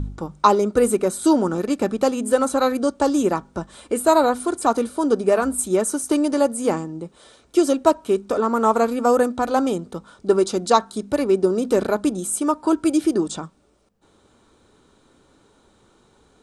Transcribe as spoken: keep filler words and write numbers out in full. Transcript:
Alle imprese che assumono e ricapitalizzano sarà ridotta l'I R A P e sarà rafforzato il fondo di garanzia a sostegno delle aziende. Chiuso il pacchetto, la manovra arriva ora in Parlamento, dove c'è già chi prevede un iter rapidissimo a colpi di fiducia.